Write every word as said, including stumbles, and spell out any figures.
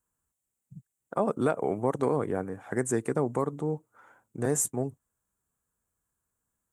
اه لا، وبرضه اه يعني حاجات زي كده، وبرضه ناس ممكن